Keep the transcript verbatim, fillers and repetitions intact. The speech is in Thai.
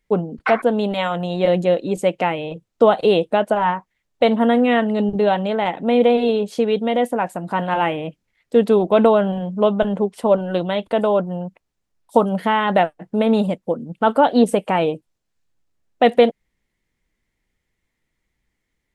ปุ่นก็จะมีแนวนี้เยอะๆอิเซไกตัวเอกก็จะเป็นพนักงานเงินเดือนนี่แหละไม่ได้ชีวิตไม่ได้สลักสำคัญอะไรจู่ๆก็โดนรถบรรทุกชนหรือไม่ก็โดนคนฆ่าแบบไม่มีเหตุผลแล้วก็อิเซไกไปเป็น